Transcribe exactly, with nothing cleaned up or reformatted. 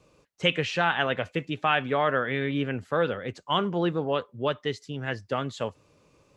take a shot at like a fifty-five yarder or even further. It's unbelievable what, what this team has done so far.